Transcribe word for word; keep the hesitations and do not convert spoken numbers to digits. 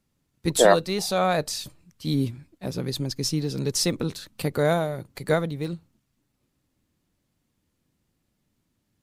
Betyder ja. det så, at de, altså hvis man skal sige det sådan lidt simpelt, kan gøre, kan gøre hvad de vil?